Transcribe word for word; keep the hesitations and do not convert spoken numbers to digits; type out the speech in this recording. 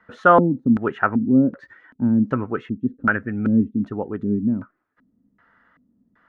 sold, some of which haven't worked, and some of which have just kind of been merged into what we're doing now.